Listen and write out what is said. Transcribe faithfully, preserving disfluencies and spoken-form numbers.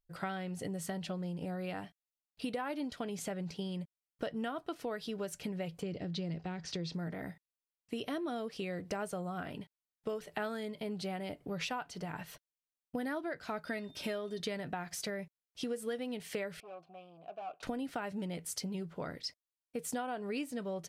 crimes in the Central Maine area. He died in twenty seventeen, but not before he was convicted of Janet Baxter's murder. The M O here does align. Both Ellen and Janet were shot to death. When Albert Cochran killed Janet Baxter, he was living in Fairfield, Maine, about twenty-five minutes to Newport. It's not unreasonable to